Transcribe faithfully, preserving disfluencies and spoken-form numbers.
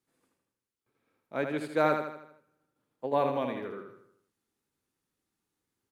I just got a lot of money here.